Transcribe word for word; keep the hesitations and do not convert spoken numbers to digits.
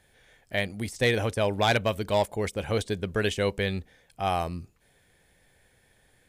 And we stayed at the hotel right above the golf course that hosted the British Open. Um,